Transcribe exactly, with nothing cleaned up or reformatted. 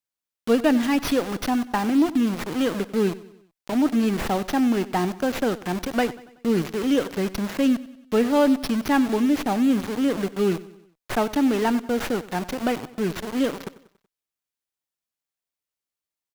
Với gần hai triệu một trăm tám mươi mốt nghìn dữ liệu được gửi, có một nghìn sáu trăm mười tám cơ sở khám chữa bệnh gửi dữ liệu giấy chứng sinh với hơn chín trăm bốn mươi sáu nghìn dữ liệu được gửi, sáu trăm mười lăm cơ sở khám chữa bệnh gửi dữ liệu